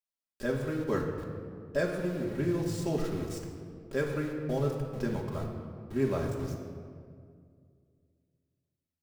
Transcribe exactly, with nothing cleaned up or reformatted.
every worker, every real socialist, every honest Democrat realizes